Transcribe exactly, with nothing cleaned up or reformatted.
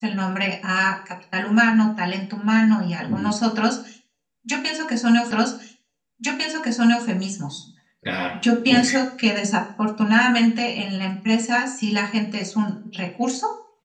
el nombre a capital humano, talento humano y a algunos otros, yo pienso que son otros, yo pienso que son eufemismos. Claro. Yo pienso que desafortunadamente en la empresa sí la gente es un recurso